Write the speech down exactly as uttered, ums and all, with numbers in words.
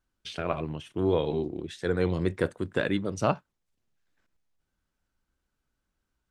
اشتغل على المشروع واشترينا يومها مية كتكوت تقريبا، صح؟